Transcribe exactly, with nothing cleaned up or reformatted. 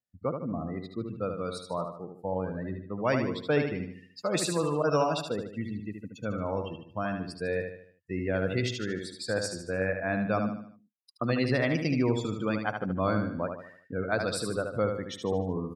you've got the money, it's good to diversify a portfolio. Now, the way you're speaking, it's very similar to the way that I speak, using different terminology. The plan is there, the uh, the history of success is there, and um, I mean, is there anything you're sort of doing at the moment, like, you know, as I said, with that perfect storm of